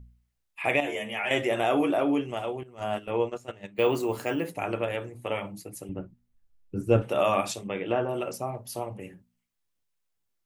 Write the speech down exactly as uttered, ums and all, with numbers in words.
حاجة يعني عادي، أنا أول أول ما أول ما اللي هو مثلا أتجوز وأخلف، تعالى بقى يا ابني اتفرج على المسلسل ده. بالظبط، أه عشان بقى لا لا لا، صعب صعب يعني.